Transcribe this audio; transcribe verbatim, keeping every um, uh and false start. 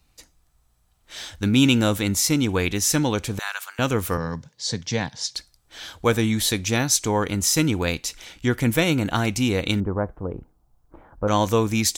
The meaning of insinuate is similar to that of another verb, suggest. Whether you suggest or insinuate, you're conveying an idea indirectly. But although these